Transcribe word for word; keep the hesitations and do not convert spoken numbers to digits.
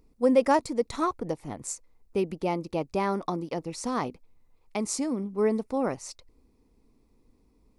When they got to the top of the fence, they began to get down on the other side, and soon were in the forest.